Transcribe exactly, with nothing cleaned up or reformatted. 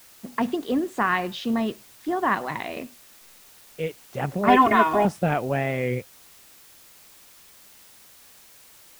I think inside she might feel that way. It definitely came across that way.